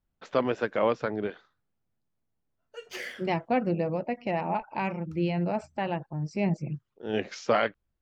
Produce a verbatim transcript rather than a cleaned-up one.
Hasta me sacaba sangre. De acuerdo, y luego te quedaba ardiendo hasta la conciencia. Exacto.